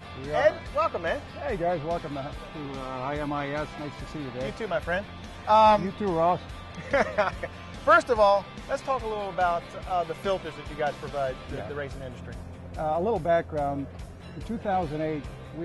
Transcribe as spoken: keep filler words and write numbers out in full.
Ed, welcome, man. Hey, guys, welcome to uh, I M I S. Nice to see you, Dave. You too, my friend. Um, you too, Ross. First of all, let's talk a little about uh, the filters that you guys provide to yeah. the racing industry. Uh, a little background. In two thousand eight,